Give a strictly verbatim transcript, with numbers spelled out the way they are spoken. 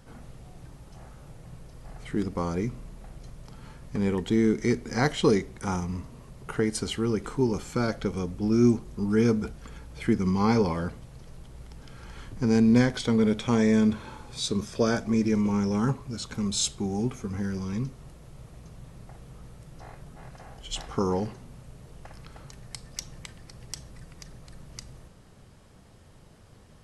through the body, and it'll do, it actually um, creates this really cool effect of a blue rib through the Mylar. And then next I'm going to tie in some flat medium Mylar. This comes spooled from Hairline. Just pearl.